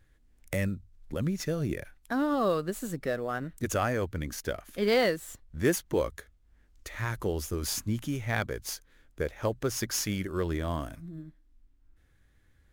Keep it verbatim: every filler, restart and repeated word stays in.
And let me tell you. Oh, this is a good one. It's eye-opening stuff. It is. This book tackles those sneaky habits that help us succeed early on. Mm-hmm.